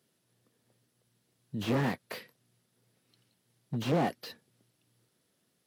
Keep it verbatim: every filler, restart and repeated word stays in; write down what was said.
jack, jet,